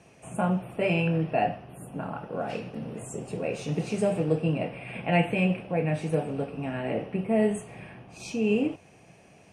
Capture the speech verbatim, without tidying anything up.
something that's not right in this situation, but she's overlooking it. And I think right now she's overlooking at it because she